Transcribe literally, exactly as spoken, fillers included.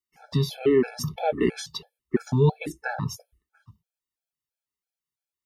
This first published before his death.